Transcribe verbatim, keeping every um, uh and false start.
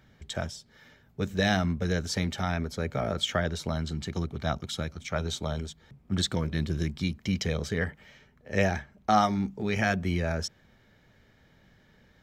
tests with them, but at the same time, it's like, oh, let's try this lens and take a look what that looks like. Let's try this lens. I'm just going into the geek details here. Yeah, um, we had the uh,